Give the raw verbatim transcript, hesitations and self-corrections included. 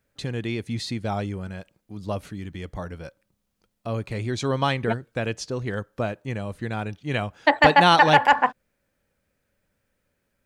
opportunity. If you see value in it, would love for you to be a part of it. Oh, okay. Here's a reminder yeah. that it's still here, but you know, if you're not in, you know, but not like